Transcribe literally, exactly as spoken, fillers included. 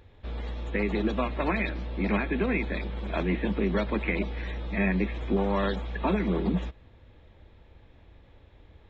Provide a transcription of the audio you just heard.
They, they live off the land. You don't have to do anything. Uh, they simply replicate and explore other moons.